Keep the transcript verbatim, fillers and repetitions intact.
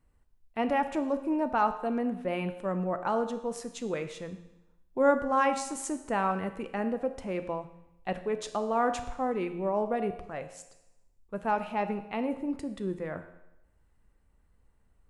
and after looking about them in vain for a more eligible situation, were obliged to sit down at the end of a table at which a large party were already placed, without having anything to do there.